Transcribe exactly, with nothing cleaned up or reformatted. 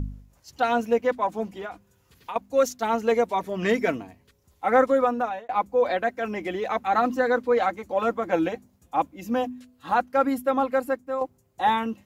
Stance लेके perform किया। आपको स्टांस लेके परफॉर्म नहीं करना है। अगर कोई बंदा है आपको अटैक करने के लिए, आप आराम से अगर कोई आके कॉलर पकड़ ले, आप इसमें हाथ का भी इस्तेमाल कर सकते हो एंड